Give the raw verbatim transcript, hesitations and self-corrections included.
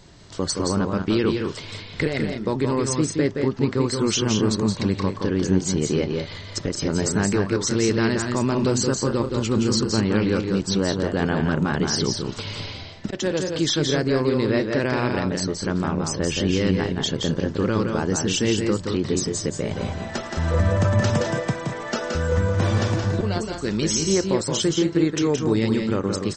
Slova na papiru. Kremlj, poginulo svih pet putnika u srušenom ruskom helikopteru iznad Sirije. Specijalne snage uhapsile jedanaest komandosa pod optužbom da su planirali otmicu Erdogana u Marmarisu. Večeras kiša gradi olujni vetar, a vreme sutra malo svežije, najviša temperatura od dvadeset šest do trideset stepeni. U nastavku emisije poslušajte priču o bujanju proruskih